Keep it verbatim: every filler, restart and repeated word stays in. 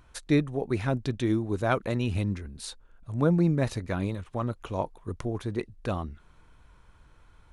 did what we had to do without any hindrance, and when we met again at one o'clock reported it done.